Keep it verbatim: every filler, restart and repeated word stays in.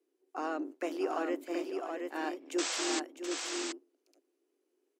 पहली औरत है जो कि जो कि